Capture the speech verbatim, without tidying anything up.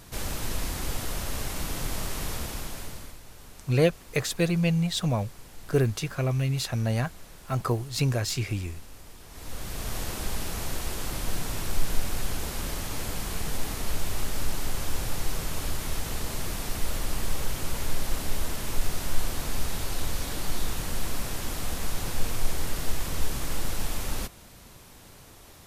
लेब एक्सपेरिमेन्टनि समाव गोरोन्थि खालामनायनि साननाया आंखौ जिंगा सिहोयो।